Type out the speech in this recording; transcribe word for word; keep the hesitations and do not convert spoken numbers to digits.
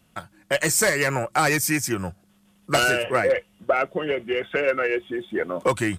e say ye no ah yes yes no that's uh, it right ba kon ye de say no yes yes no okay